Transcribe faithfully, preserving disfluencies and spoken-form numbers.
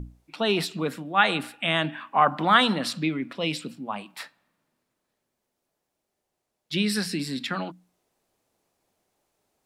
replaced with life and our blindness be replaced with light. Jesus is eternal.